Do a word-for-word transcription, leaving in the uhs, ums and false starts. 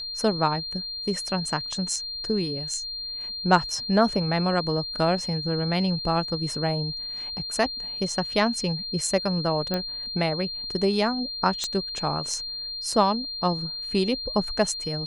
survived these transactions two years. But nothing memorable occurs in the remaining part of his reign, except his affiancing his second daughter, Mary, to the young Archduke Charles, son of Philip of Castile.